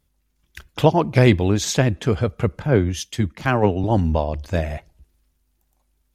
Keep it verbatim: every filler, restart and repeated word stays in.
Clark Gable is said to have proposed to Carole Lombard there.